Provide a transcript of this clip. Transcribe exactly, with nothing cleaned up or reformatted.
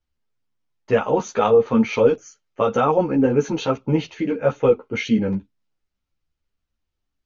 Der Ausgabe von Scholz war darum in der Wissenschaft nicht viel Erfolg beschienen.